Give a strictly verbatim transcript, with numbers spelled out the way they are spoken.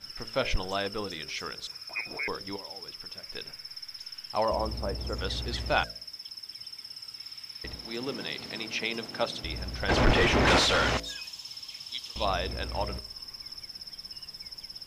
professional liability insurance, where you are always protected. Our on-site service is fast. We eliminate any chain of custody and transportation concerns. We provide an audit